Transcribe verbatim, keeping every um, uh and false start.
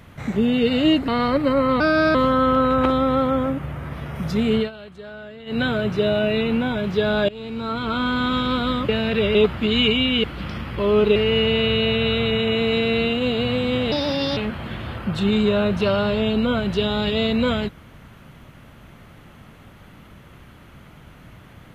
ভিগানা जिया जाए ना जाए ना जाए ना रे पी ओरे जिया जाए ना जाए ना